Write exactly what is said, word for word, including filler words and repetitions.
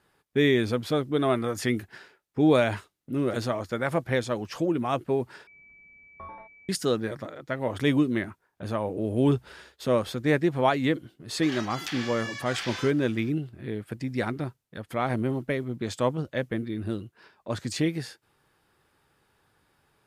Det, så, så begynder man at tænke, puha, nu, altså, og derfor passer utrolig meget på. De steder der, der, der går slet ikke ud mere. Altså overhovedet. Så, så det her, det er på vej hjem sent om aftenen, hvor jeg faktisk må køre ned alene, øh, fordi de andre, jeg plejer at have med mig bagved, bliver stoppet af bandeenheden og skal tjekkes.